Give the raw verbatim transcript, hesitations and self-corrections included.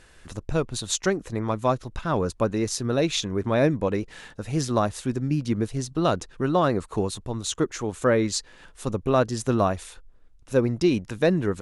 for the purpose of strengthening my vital powers by the assimilation with my own body of his life through the medium of his blood, relying, of course, upon the scriptural phrase, "For the blood is the life," though indeed the vendor of